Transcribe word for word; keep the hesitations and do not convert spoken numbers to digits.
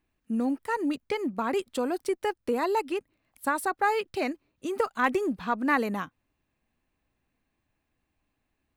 ᱱᱚᱝᱠᱟᱱ ᱢᱤᱫᱴᱟᱝ ᱵᱟᱹᱲᱤᱡ ᱪᱚᱞᱚᱛ ᱪᱤᱛᱟᱹᱨ ᱛᱮᱭᱟᱨ ᱞᱟᱹᱜᱤᱫ ᱥᱟᱥᱟᱯᱲᱟᱣᱤᱡ ᱴᱷᱮᱱ ᱤᱧ ᱫᱚ ᱟᱹᱰᱤᱧ ᱵᱷᱟᱵᱽᱱᱟ ᱞᱮᱱᱟ ᱾